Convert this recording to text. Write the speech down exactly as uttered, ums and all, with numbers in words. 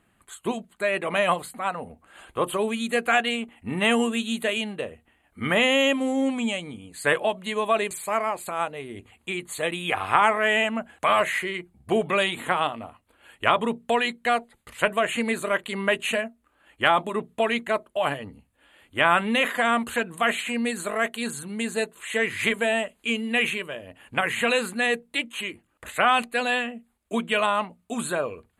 Vstupte do mého stanu. To, co uvidíte tady, neuvidíte jinde. Mému umění se obdivovali v Sarasánii i celý harém Paši Bublej chána. Já budu polikat před vašimi zraky meče, já budu polikat oheň. Já nechám před vašimi zraky zmizet vše živé i neživé na železné tyči. Přátelé, udělám uzel.